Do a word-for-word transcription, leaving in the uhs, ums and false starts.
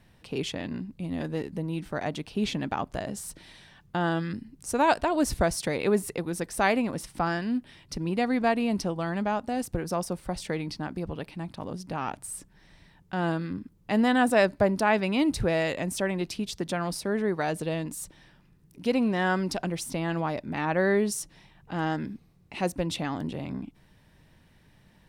education, you know, the, the need for education about this. Um, so that, that was frustrating. It was, it was exciting. It was fun to meet everybody and to learn about this, but it was also frustrating to not be able to connect all those dots. Um, and then as I've been diving into it and starting to teach the general surgery residents, getting them to understand why it matters, um, has been challenging.